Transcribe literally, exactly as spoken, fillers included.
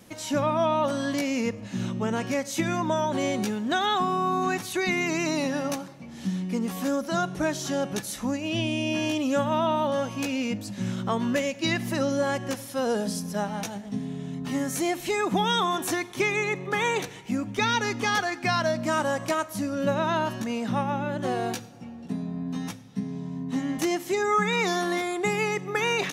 Your lip, when I get you moaning, you know it's real. Can you feel the pressure between your hips? I'll make it feel like the first time. Cause if you want to keep me, you gotta, gotta, gotta, gotta, got to love me harder. And if you really